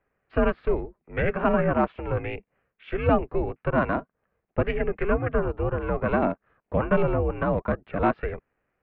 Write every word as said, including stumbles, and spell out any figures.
సరస్సు మేఘాలయ రాష్ట్రంలోని షిల్లాంగ్కు ఉత్తరాన పదిహేను కిలోమీటర్ల దూరంలో గల కొండలలో ఉన్న ఒక జలాశయం.